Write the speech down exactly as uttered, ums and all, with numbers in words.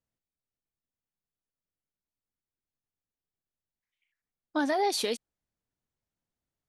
哇，他在学